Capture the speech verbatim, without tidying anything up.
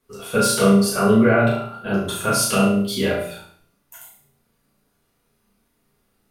Festung Stalingrad and Festung Kiev.